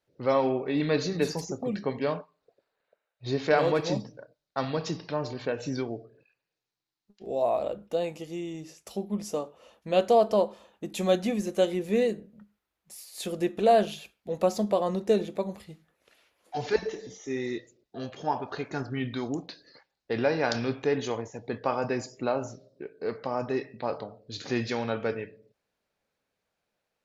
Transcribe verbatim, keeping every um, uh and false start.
vingt euros. Et imagine, C'est l'essence, ça trop coûte cool. combien? J'ai fait à Ouais, moitié dis-moi. de, à moitié de plein, je l'ai fait à six euros. Waouh, la dinguerie, c'est trop cool ça. Mais attends, attends. Et tu m'as dit vous êtes arrivé sur des plages en passant par un hôtel, j'ai pas compris. En fait, c'est, on prend à peu près quinze minutes de route. Et là, il y a un hôtel, genre, il s'appelle Paradise Place. Euh, Paradise, pardon, je te l'ai dit en albanais.